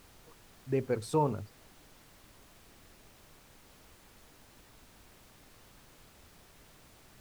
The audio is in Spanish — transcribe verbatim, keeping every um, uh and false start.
de personas.